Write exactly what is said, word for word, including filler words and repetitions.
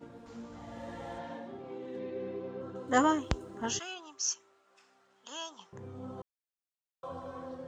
Давай поженимся, Ленин.